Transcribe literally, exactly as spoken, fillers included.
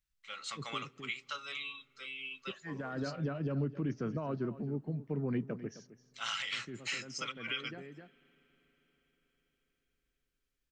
Claro, son como los puristas del, del, del juego. Ya, ya, ya, ya muy puristas. No, yo lo pongo como por bonita, pues. Ah, ya. Solo por el papel de ella.